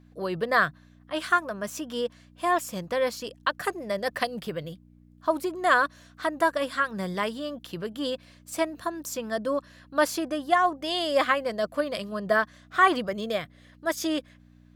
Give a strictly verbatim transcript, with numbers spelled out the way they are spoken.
ꯑꯣꯏꯕꯅ ꯑꯩꯍꯥꯛꯅ ꯃꯁꯤꯒꯤ ꯍꯦꯜꯊ ꯁꯦꯟꯇꯔ ꯑꯁꯤ ꯑꯈꯟꯅꯅ ꯈꯟꯈꯤꯕꯅꯤ꯫ ꯍꯧꯖꯤꯛꯅ ꯍꯟꯗꯛ ꯑꯩꯍꯥꯛꯅ ꯂꯥꯌꯦꯡꯈꯤꯕꯒꯤ ꯁꯦꯟꯐꯝꯁꯤꯡ ꯑꯗꯨ ꯃꯁꯤꯗ ꯌꯥꯎꯗꯦ ꯍꯥꯏꯅ ꯅꯈꯣꯏꯅ ꯑꯩꯉꯣꯟꯗ ꯍꯥꯏꯔꯤꯕꯅꯤꯅꯦ ? ꯃꯁꯤ